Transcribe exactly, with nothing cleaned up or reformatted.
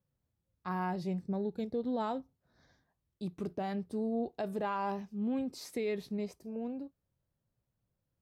há gente maluca em todo lado e, portanto, haverá muitos seres neste mundo